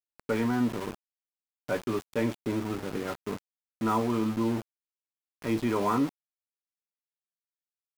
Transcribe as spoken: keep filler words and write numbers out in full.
experiment, or try to change things with the reactor. Now we will do A zero one.